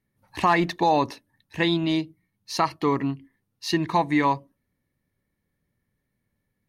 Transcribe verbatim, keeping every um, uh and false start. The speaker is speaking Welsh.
Rhaid bod rheini Sadwrn sy'n cofio.